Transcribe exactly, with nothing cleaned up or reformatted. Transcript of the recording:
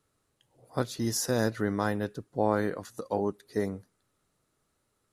What he said reminded the boy of the old king.